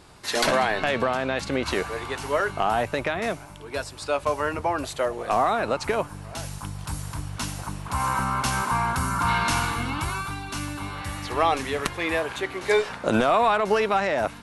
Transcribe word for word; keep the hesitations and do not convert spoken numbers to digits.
See, I'm Brian. Hey, Brian, nice to meet you. Ready to get to work? I think I am. We got some stuff over in the barn to start with. All right, let's go. All right. So, Ron, have you ever cleaned out a chicken coop? Uh, no, I don't believe I have.